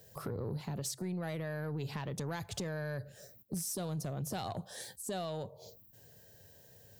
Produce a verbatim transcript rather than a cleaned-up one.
crew, had a screenwriter, we had a director, so and so and so. So